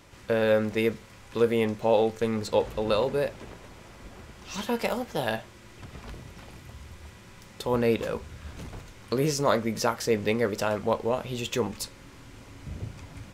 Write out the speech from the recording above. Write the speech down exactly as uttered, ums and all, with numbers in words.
um, the Oblivion portal things up a little bit. How do I get up there? Tornado. At least it's not like the exact same thing every time. What? What? He just jumped.